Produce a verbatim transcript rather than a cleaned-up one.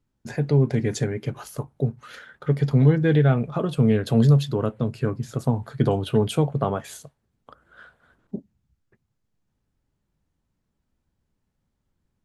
새도 되게 재밌게 봤었고, 그렇게 동물들이랑 하루 종일 정신없이 놀았던 기억이 있어서 그게 너무 좋은 추억으로 남아있어.